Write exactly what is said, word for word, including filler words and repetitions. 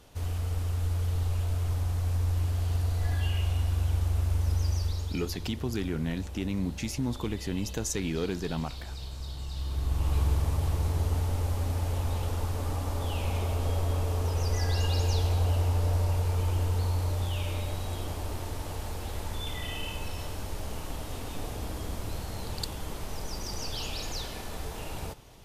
Los equipos de Lionel tienen muchísimos coleccionistas seguidores de la marca.